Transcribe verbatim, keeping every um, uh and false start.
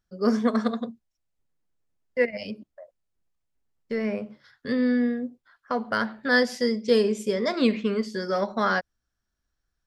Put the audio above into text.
对对，嗯，好吧，那是这些。那你平时的话，